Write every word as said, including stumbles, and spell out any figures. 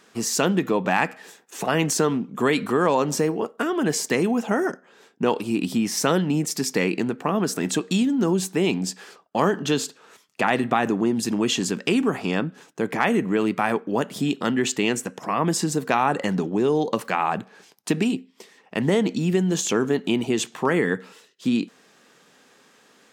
his son to go back, find some great girl and say, well, I'm going to stay with her. No, he, his son needs to stay in the promised land. So even those things aren't just guided by the whims and wishes of Abraham. They're guided really by what he understands the promises of God and the will of God to be. And then even the servant in his prayer, he